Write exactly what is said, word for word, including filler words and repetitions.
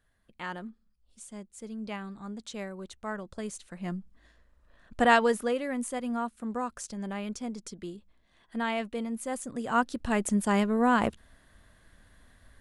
Adam, he said, sitting down on the chair which Bartle placed for him. But I was later in setting off from Broxton than I intended to be, and I have been incessantly occupied since I have arrived.